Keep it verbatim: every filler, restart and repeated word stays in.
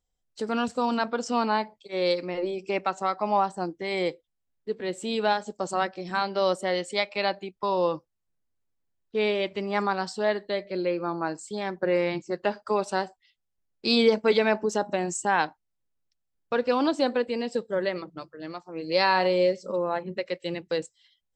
Yo conozco una persona que me di que pasaba como bastante depresiva, se pasaba quejando, o sea, decía que era tipo que tenía mala suerte, que le iba mal siempre en ciertas cosas. Y después yo me puse a pensar, porque uno siempre tiene sus problemas, ¿no? Problemas familiares o hay gente que tiene pues